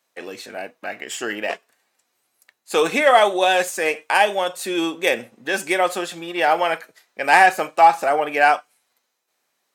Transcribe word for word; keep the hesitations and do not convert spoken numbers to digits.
Elation, I, I can assure you that. So here I was saying, I want to, again, just get on social media. I want to, and I have some thoughts that I want to get out.